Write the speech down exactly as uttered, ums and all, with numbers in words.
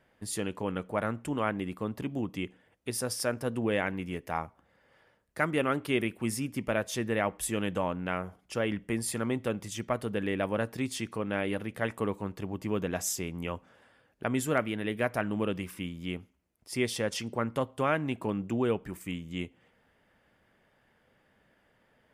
pensione con quarantuno anni di contributi e sessantadue anni di età. Cambiano anche i requisiti per accedere a opzione donna, cioè il pensionamento anticipato delle lavoratrici con il ricalcolo contributivo dell'assegno. La misura viene legata al numero dei figli. Si esce a cinquantotto anni con due o più figli.